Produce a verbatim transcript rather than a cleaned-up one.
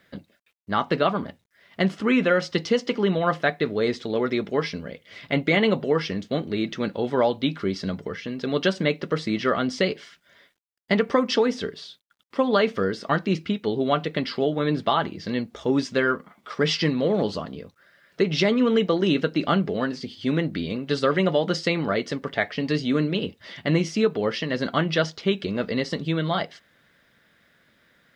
not the government. And three, there are statistically more effective ways to lower the abortion rate, and banning abortions won't lead to an overall decrease in abortions and will just make the procedure unsafe. And to pro-choicers, pro-lifers aren't these people who want to control women's bodies and impose their Christian morals on you. They genuinely believe that the unborn is a human being deserving of all the same rights and protections as you and me, and they see abortion as an unjust taking of innocent human life.